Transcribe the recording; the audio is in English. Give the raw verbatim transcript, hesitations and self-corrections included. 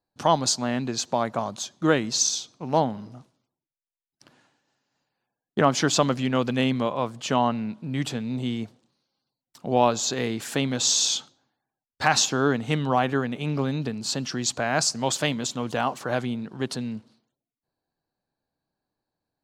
promised land is by God's grace alone. You know, I'm sure some of you know the name of John Newton. He was a famous pastor and hymn writer in England in centuries past, and most famous, no doubt, for having written